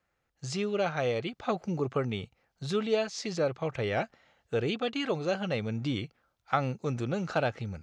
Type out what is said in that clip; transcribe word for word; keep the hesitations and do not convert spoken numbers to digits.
जिउराहायारि फावखुंगुरफोरनि जुलियास सीजार फावथाया ओरैबादि रंजाहोनायमोन दि आं उन्दुनो ओंखाराखैमोन।